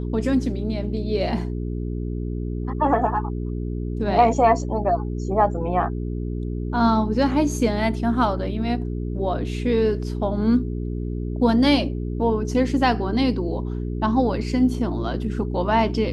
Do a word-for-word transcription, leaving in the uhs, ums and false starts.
我争取明年毕业。对，那你现在是那个学校怎么样？嗯，我觉得还行哎，挺好的，因为我是从国内，我其实是在国内读，然后我申请了就是国外这